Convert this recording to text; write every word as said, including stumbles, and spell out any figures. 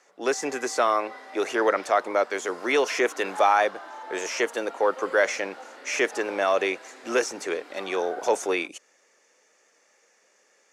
Listen to the song, you'll hear what I'm talking about. There's a real shift in vibe, there's a shift in the chord progression, shift in the melody. Listen to it and you'll hopefully